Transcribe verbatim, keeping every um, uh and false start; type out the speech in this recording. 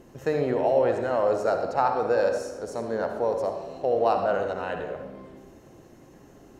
The thing you always know is that the top of this is something that floats a whole lot better than I do.